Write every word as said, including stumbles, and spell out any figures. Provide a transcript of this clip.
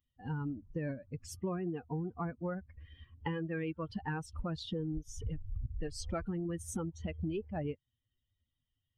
Um, they're exploring their own artwork, and they're able to ask questions if they're struggling with some technique. I